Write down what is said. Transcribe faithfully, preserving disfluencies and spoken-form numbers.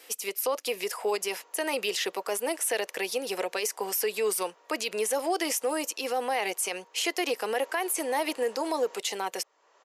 шість відсотків відходів. Це найбільший показник серед країн Європейського Союзу. Подібні заводи існують і в Америці. Ще торік американці навіть не думали починати